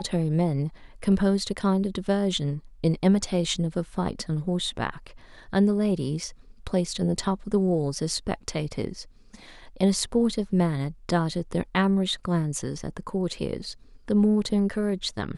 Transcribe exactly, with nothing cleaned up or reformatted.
military men composed a kind of diversion in imitation of a fight on horseback, and the ladies, placed on the top of the walls as spectators, in a sportive manner darted their amorous glances at the courtiers, the more to encourage them.